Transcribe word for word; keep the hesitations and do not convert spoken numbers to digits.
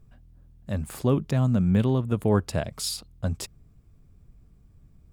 and float down the middle of the vortex until